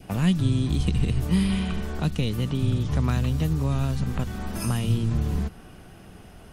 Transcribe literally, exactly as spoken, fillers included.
lagi. Oke, jadi kemarin kan gua sempat main